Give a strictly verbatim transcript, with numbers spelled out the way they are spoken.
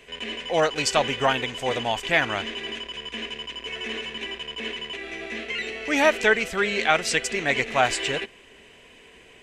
Or at least I'll be grinding for them off camera. We have thirty-three out of sixty Mega Class chip.